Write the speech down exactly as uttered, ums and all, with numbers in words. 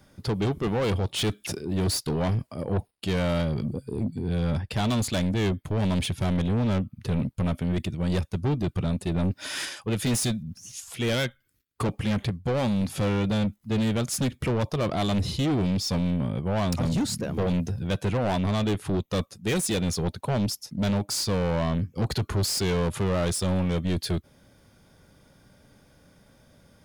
Toby Hooper var ju hot shit just då, och eh, Canon slängde ju på honom tjugofem miljoner till, på den här filmen, vilket var en jättebudget på den tiden. Och det finns ju flera kopplingar till Bond, för den, den är väldigt snyggt plåtad av Alan Hume, som var en ja, Bond-veteran. Han hade ju fotat dels Jedins återkomst, men också um, Octopussy och For Eyes Only of U two.